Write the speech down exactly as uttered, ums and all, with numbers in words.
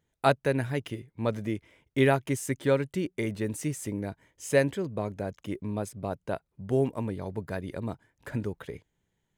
ꯑꯠꯇꯅ ꯍꯥꯏꯈꯤ ꯃꯗꯨꯗꯤ ꯏꯔꯥꯛꯀꯤ ꯁꯤꯀ꯭ꯌꯣꯔꯤꯇꯤ ꯑꯦꯖꯦꯟꯁꯤꯁꯤꯡꯅ ꯁꯦꯟꯇ꯭ꯔꯦꯜ ꯕꯥꯒꯗꯥꯗꯀꯤ ꯃꯁꯕꯥꯇ ꯕꯣꯝ ꯑꯃ ꯌꯥꯎꯕ ꯒꯥꯔꯤ ꯑꯃ ꯈꯟꯗꯣꯛꯈ꯭ꯔꯦ꯫